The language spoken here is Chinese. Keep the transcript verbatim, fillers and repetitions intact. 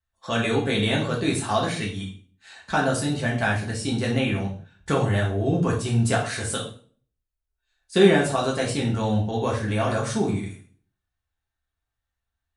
和刘备联合对曹的事宜。看到孙权展示的信件内容，众人无不惊叫失色。虽然曹操在信中不过是寥寥数语，